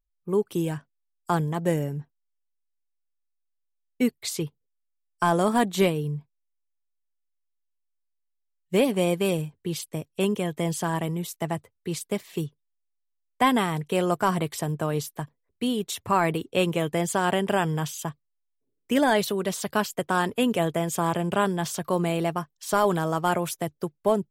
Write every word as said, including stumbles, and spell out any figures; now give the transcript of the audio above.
Lukija Anna Böhm. yksi. Aloha Jane. double-u double-u double-u piste enkeltensaarenystävät piste fi. Tänään kello kahdeksantoista Beach Party Enkeltensaaren rannassa. Tilaisuudessa kastetaan Enkeltensaaren rannassa komeileva, saunalla varustettu